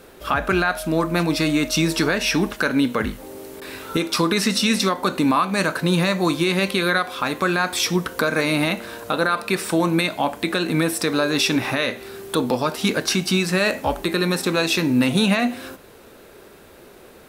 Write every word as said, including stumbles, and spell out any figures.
Hyperlapse mode में मुझे ये चीज़ जो है शूट करनी पड़ी। एक छोटी सी चीज़ जो आपको दिमाग में रखनी है वो ये है कि अगर आप हाइपरलैप्स शूट कर रहे हैं, अगर आपके फ़ोन में ऑप्टिकल इमेज स्टेबलाइजेशन है तो बहुत ही अच्छी चीज़ है। ऑप्टिकल इमेज स्टेबलाइजेशन नहीं है